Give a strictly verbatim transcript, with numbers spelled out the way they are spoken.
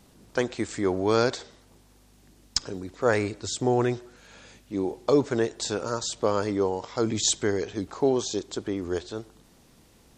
Thank you for your word. And we pray this morning you'll open it to us by your Holy Spirit who caused it to be written.